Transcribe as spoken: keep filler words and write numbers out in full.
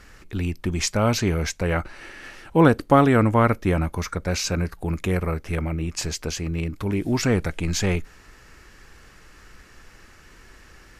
liittyvistä asioista ja olet paljon vartijana, koska tässä nyt kun kerroit hieman itsestäsi, niin tuli useitakin seikkoja.